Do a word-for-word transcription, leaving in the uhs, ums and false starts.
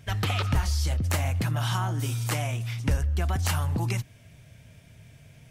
다시 back, I'm a holiday. 느껴봐 천국의